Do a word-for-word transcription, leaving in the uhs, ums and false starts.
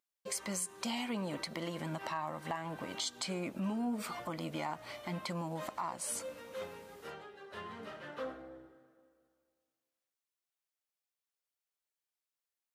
Shakespeare's daring you to believe in the power of language, to move Olivia and to move us.